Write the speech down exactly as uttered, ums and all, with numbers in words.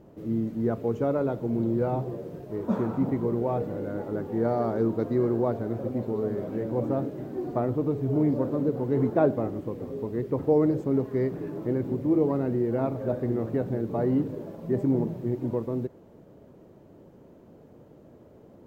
y, y apoyar a la comunidad eh, científica uruguaya, a la, a la actividad educativa uruguaya en este tipo de, de cosas, para nosotros es muy importante porque es vital para nosotros, porque estos jóvenes son los que en el futuro van a liderar las tecnologías en el país y es muy importante.